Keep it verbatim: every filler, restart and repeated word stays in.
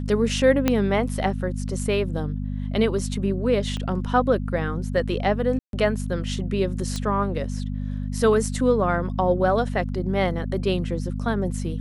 there were sure to be immense efforts to save them, and it was to be wished on public grounds that the evidence against them should be of the strongest, so as to alarm all well-affected men at the dangers of clemency.